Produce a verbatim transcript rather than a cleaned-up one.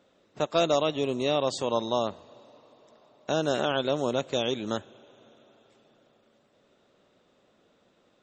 فقال رجل: يا رسول الله، أنا أعلم لك علمه.